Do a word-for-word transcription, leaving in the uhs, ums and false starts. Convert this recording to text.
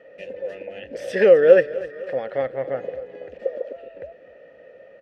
Still, really? Come on, come on, come on, come on.